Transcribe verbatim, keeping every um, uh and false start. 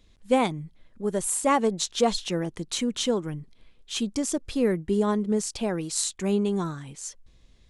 Then, with a savage gesture at the two children, she disappeared beyond Miss Terry's straining eyes.